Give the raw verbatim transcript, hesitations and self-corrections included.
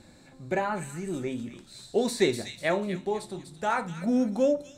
brasileiros. Ou seja, é um imposto da Google